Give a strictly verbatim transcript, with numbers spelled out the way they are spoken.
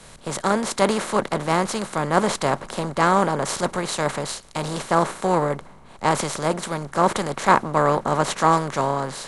His unsteady foot advancing for another step came down on a slippery surface, and he fell forward as his legs were engulfed in the trap burrow of a Strongjaws.